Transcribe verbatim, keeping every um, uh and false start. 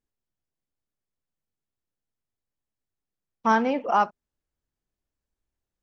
हाँ नहीं आप